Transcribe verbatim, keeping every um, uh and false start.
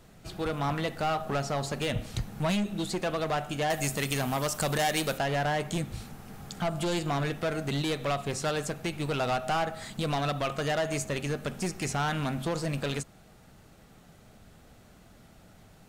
इस पूरे मामले का खुलासा हो सके। वहीं दूसरी तरफ अगर बात की जाए, जिस तरीके से हमारे पास खबरें आ रही, बताया जा रहा है कि अब जो इस मामले पर दिल्ली एक बड़ा फैसला ले सकती है, क्योंकि लगातार ये मामला बढ़ता जा रहा है। जिस तरीके से पच्चीस किसान मंदसौर से निकल के